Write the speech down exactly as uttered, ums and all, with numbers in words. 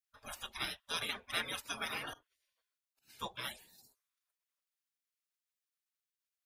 Por tu trayectoria, premios Soberano, tu play.